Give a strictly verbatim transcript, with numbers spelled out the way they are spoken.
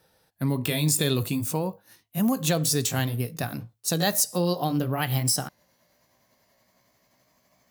and what gains they're looking for and what jobs they're trying to get done. So that's all on the right-hand side.